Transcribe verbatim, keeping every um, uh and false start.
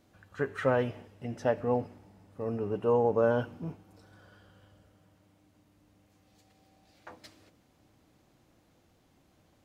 drip tray integral for under the door there.